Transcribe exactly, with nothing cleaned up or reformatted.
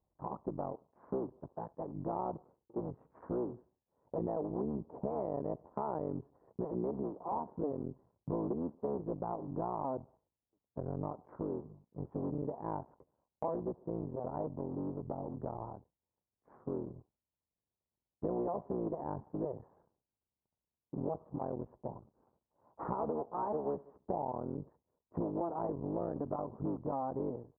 talked about truth, the fact that God is truth, and that we can at times, maybe often, believe things about God that are not true. And so we need to ask, are the things that I believe about God true? Then we also need to ask this, what's my response? How do I respond to what I've learned about who God is?